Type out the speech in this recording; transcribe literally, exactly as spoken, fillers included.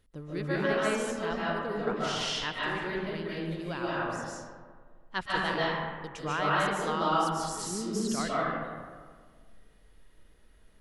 The river ice slipped out with a rush after it had rained a few hours. After that, the drives of logs soon started.